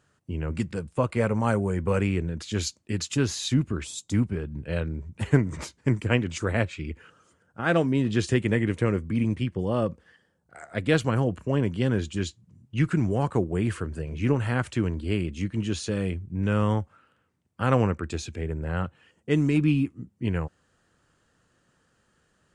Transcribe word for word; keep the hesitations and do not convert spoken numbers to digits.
you know, get the fuck out of my way, buddy. And it's just, it's just super stupid and, and, and kind of trashy. I don't mean to just take a negative tone of beating people up. I guess my whole point again is just, you can walk away from things. You don't have to engage. You can just say, no, I don't want to participate in that. And maybe, you know,